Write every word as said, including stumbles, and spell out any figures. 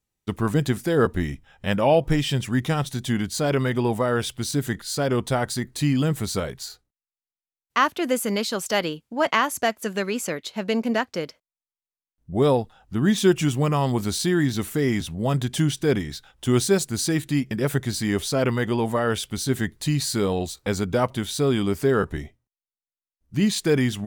The preventive therapy, and all patients reconstituted cytomegalovirus-specific cytotoxic T lymphocytes. After this initial study, what aspects of the research have been conducted? Well, the researchers went on with a series of phase one to two studies to assess the safety and efficacy of cytomegalovirus-specific T cells as adoptive cellular therapy. These studies